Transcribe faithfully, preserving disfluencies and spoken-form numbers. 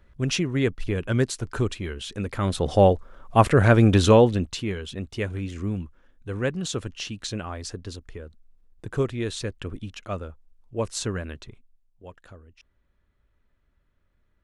when she reappeared amidst the courtiers in the council hall, after having dissolved in tears in Thierry's room, the redness of her cheeks and eyes had disappeared. The courtiers said to each other, "What serenity! What courage!"